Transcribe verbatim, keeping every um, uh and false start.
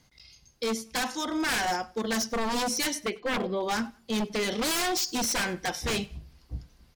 Está formada por las provincias de Córdoba, Entre Ríos y Santa Fe.